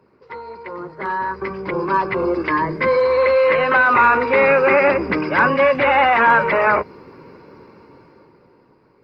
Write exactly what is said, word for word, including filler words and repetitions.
Mama, I'm here. I'm the